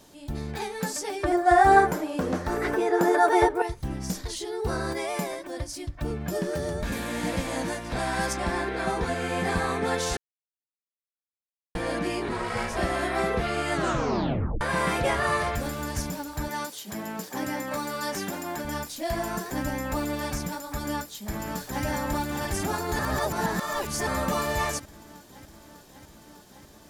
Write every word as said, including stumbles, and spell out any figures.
And you say you love me, I get a little bit breathless. I shouldn't want it, but it's you. Head in the clouds, got no weight on my shoulders. It'll be more fair and real. I got one less problem without you. I got one less problem without you. I got one less problem without you. I got one less one less one less